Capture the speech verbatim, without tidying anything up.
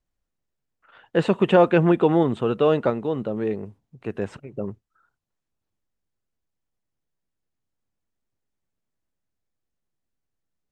Eso he escuchado que es muy común, sobre todo en Cancún también, que te saltan.